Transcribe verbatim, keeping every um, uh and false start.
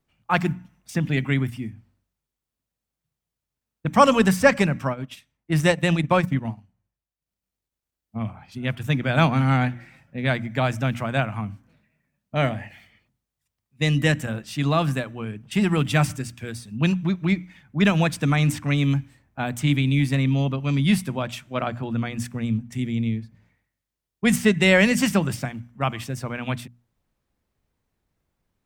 I could simply agree with you. The problem with the second approach is that then we'd both be wrong. Oh, you have to think about that one. All right. There you go. Guys, don't try that at home. All right. Vendetta. She loves that word. She's a real justice person. When we we, we don't watch the mainstream uh, T V news anymore, but when we used to watch what I call the mainstream T V news, we'd sit there, and it's just all the same rubbish. That's why we don't watch it.